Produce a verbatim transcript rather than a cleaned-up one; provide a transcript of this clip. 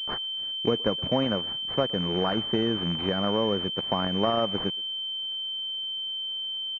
what the point of fucking life is in general. Is it to find love? Is it